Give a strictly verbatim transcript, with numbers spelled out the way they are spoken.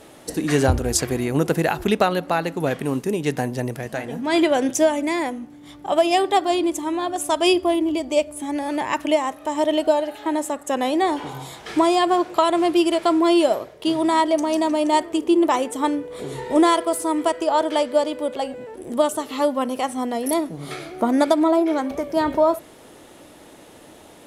यस्तो इज्जत जाँदो रहेछ फेरि हुन त फेरि आफूले पाल्ने पालेको भए पनि हुन्थ्यो नि इज्जत जान्ने भए त हैन मैले भन्छु हैन अब एउटा बहिनी छ म अब सबै बहिनीले देख्छन् आफूले हात पाहारले गरेर खान सक्छन् हैन म अब कर्म बिग्रेको मै हो कि उनीहरूले महिना महिना ती तीन भाइ छन् उनीहरूको सम्पत्ति अरूलाई गरिबहरूलाई बसा खाऊ भनेका छन् हैन भन्न त मलाई नि भन्थे त्यहाँ बस